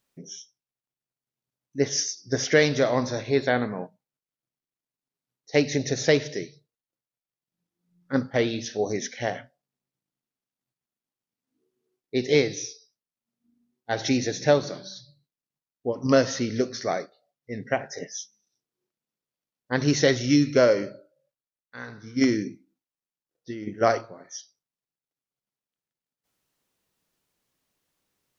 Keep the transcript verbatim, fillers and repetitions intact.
this the stranger onto his animal, takes him to safety, and pays for his care. It is, as Jesus tells us, what mercy looks like in practice. And he says, you go and you do likewise.